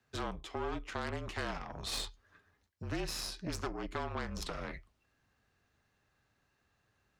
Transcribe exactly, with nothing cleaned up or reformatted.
on Toy Training Cows. This is the Week on Wednesday.